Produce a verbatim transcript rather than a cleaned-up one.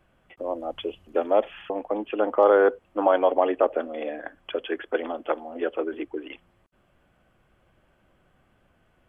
în acest demers, în condițiile în care numai normalitatea nu e ceea ce experimentăm în viața de zi cu zi.